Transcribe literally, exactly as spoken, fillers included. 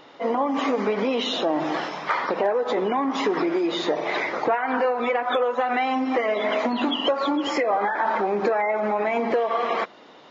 Non ci ubbidisce, perché la voce non ci ubbidisce, quando miracolosamente tutto funziona, appunto è un momento